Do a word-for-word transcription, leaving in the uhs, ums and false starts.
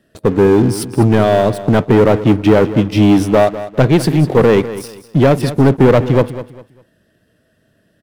de spunea, spunea peiorativ J R P Gs, dar dacă e să fim corecți, ea ți spune peiorativ